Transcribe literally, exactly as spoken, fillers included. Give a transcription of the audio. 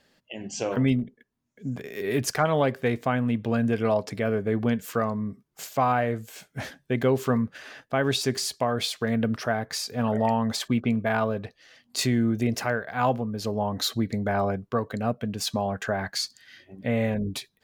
And so, I mean, it's kind of like they finally blended it all together. They went from five, they go from five or six sparse random tracks and a long sweeping ballad to the entire album is a long sweeping ballad broken up into smaller tracks. And